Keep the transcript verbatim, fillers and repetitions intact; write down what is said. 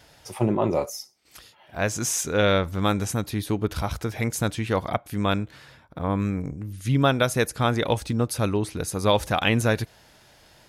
so von dem Ansatz. Ja, es ist, äh, wenn man das natürlich so betrachtet, hängt es natürlich auch ab, wie man, ähm, wie man das jetzt quasi auf die Nutzer loslässt. Also auf der einen Seite